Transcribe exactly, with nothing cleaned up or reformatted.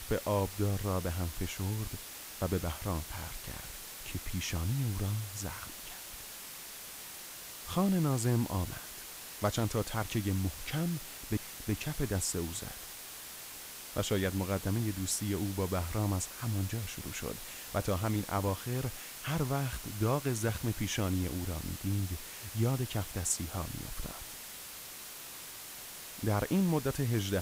به آبدار را به هم فشرد و به بهرام پرت کرد که پیشانی او را زخم کرد. خان ناظم آمد و چند تا ترکه محکم به, به کف دست او زد و شاید مقدمه دوستی او با بهرام از همانجا شروع شد و تا همین اواخر هر وقت داغ زخم پیشانی او را می‌دید یاد کف دستی ها می‌افتاد. در این مدت هجده